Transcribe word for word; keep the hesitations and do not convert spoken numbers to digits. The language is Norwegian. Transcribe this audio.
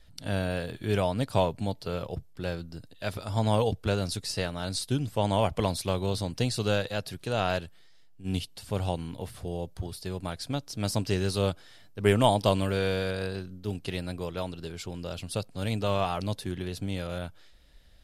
Uh, Uranik har jo på en måte opplevd Han har jo opplevd den suksessen her en stund, for han har vært på landslaget og sånne ting, så det, jeg tror ikke det er nytt for han å få positiv oppmerksomhet. Men samtidig så det blir jo noe annet da når du dunker inn en goal i andre divisjon der som sytten-åring. Da er det naturligvis mye